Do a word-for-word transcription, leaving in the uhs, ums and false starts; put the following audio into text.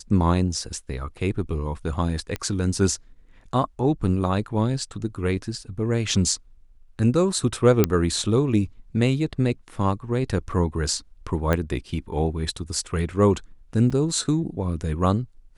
minds, as they are capable of the highest excellences, are open likewise to the greatest aberrations, and those who travel very slowly may yet make far greater progress, provided they keep always to the straight road, than those who, while they run,